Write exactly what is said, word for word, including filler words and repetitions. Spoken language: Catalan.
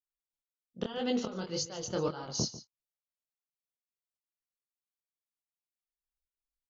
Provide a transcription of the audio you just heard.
Rarament forma cristalls tabulars.